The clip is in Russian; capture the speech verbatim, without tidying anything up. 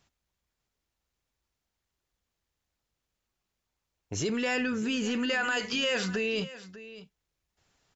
Земля любви, земля надежды.